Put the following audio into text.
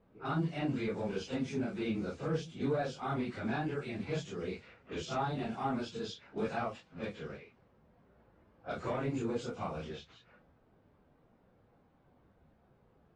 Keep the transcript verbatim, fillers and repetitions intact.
The unenviable distinction of being the first U S Army commander in history to sign an armistice without victory. According to its apologists,